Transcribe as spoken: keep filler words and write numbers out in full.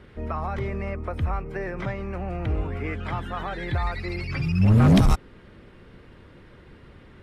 तारे ने पसंद मैनू हेठा सहारे ला दे।